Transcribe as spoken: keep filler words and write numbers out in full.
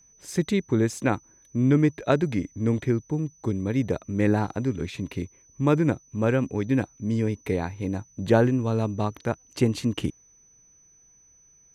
City ꯄꯨꯂꯤꯁꯅ ꯅꯨꯃꯤꯠ ꯑꯗꯨꯒꯤ ꯅꯨꯡꯊꯤꯜ ꯄꯨꯡ ꯀꯨꯟꯃꯔꯤꯗ ꯃꯦꯂꯥ ꯑꯗꯨ ꯂꯣꯏꯁꯤꯟꯈꯤ꯫ ꯃꯗꯨꯅ ꯃꯔꯝ ꯑꯣꯏꯗꯨꯅ ꯃꯤꯑꯣꯏ ꯀꯌꯥ ꯍꯦꯟꯅ ꯖꯂꯤꯌꯥꯟꯋꯥꯂꯥ ꯕꯥꯒꯇ ꯆꯦꯟꯁꯤꯟꯈꯤ꯫